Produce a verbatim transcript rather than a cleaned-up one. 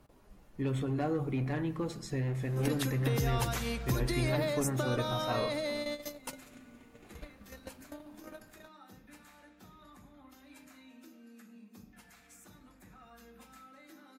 Los soldados británicos se defendieron tenazmente, pero al final fueron sobrepasados.